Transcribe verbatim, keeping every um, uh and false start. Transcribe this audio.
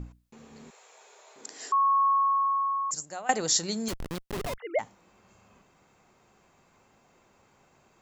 разговариваешь или нет?